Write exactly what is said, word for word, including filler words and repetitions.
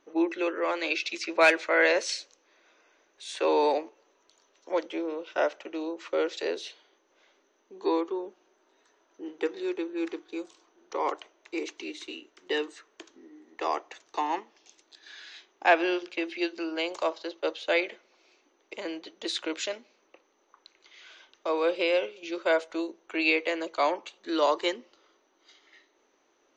bootloader on H T C Wildfire S. So what you have to do first is go to w w w dot h t c dev dot com. I will give you the link of this website in the description. Over here you have to create an account, log in.